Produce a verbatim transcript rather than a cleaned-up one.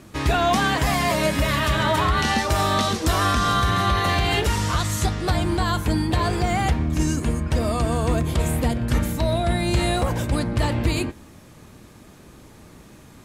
Go ahead now, I won't mind. I'll shut my mouth and I'll let you go. Is that good for you? Would that be